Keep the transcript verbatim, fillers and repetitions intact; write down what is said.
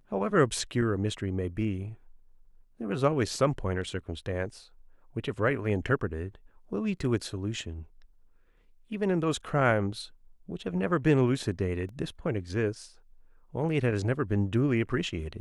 However obscure a mystery may be, there is always some point or circumstance which, if rightly interpreted, will lead to its solution. Even in those crimes which have never been elucidated, this point exists, only it has never been duly appreciated.